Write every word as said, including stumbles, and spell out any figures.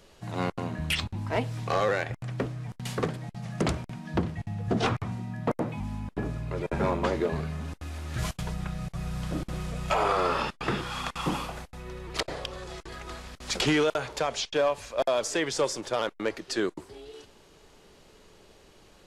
Mm. Okay? All right. Where the hell am I going? Uh, tequila, top shelf. Uh, save yourself some time. Make it two.